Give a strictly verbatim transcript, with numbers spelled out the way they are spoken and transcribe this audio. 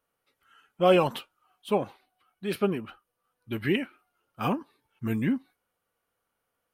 Variantes sont disponibles depuis un menu.